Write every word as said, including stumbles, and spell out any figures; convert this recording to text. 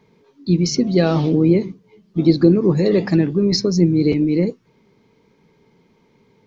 Ibisi bya Huye bigizwe n'uruhererekane rw'imisozi miremire